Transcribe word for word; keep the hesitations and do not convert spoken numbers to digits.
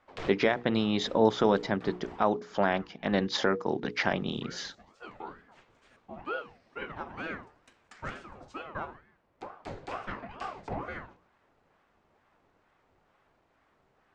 The Japanese also attempted to outflank and encircle the Chinese.